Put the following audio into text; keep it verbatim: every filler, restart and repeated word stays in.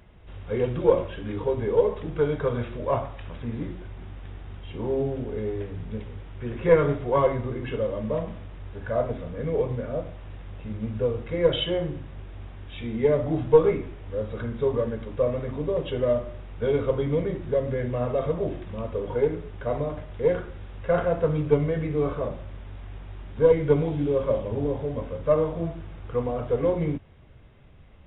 הידוע של הלכות דעות הוא פרק הרפואה הפיזית, שהוא אה, פרקי הרפואה הידועים של הרמב"ם, וכאן לפנינו עוד מעט, כי מדרכי השם שיהיה הגוף בריא, ואז צריך למצוא גם את אותם הנקודות של הדרך הבינונית, גם במהלך הגוף, מה אתה אוכל, כמה, איך, ככה אתה מדמה בדרכיו. זה ההידמות בדרכיו, ברור רחום, אף אתה רחום, כלומר אתה לא נמצא